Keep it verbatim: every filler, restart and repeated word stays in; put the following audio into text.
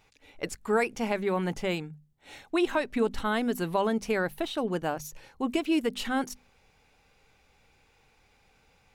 It's great to have you on the team. We hope your time as a volunteer official with us will give you the chance